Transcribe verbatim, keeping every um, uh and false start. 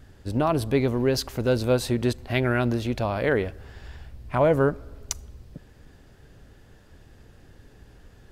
It's not as big of a risk for those of us who just hang around this Utah area. However,